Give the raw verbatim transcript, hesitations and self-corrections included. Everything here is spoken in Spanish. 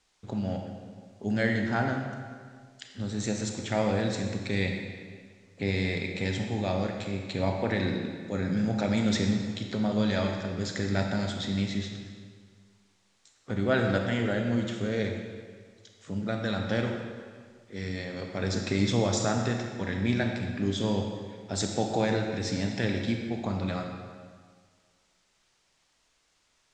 como un Erling Haaland. No sé si has escuchado de él, siento que, que, que es un jugador que, que va por el, por el mismo camino, siendo un poquito más goleador tal vez que Zlatan a sus inicios. Pero igual, Zlatan Ibrahimovic fue, fue un gran delantero. Eh, me parece que hizo bastante por el Milan, que incluso hace poco era el presidente del equipo cuando levantó